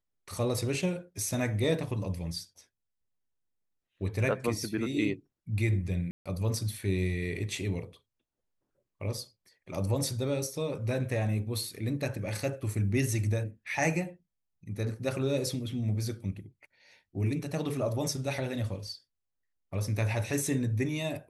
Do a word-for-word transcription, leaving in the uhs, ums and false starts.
تخلص يا باشا السنه الجايه تاخد الادفانسد وتركز الادفانس بيلود فيه ايه؟ جدا. ادفانسد في اتش اي برضه. خلاص. الادفانسد ده بقى يا اسطى، ده انت يعني بص اللي انت هتبقى خدته في البيزك ده حاجه، انت اللي داخله ده اسمه اسمه بيزك كنترول، واللي انت تاخده في الادفانسد ده حاجه تانيه خالص. خلاص انت هتحس ان الدنيا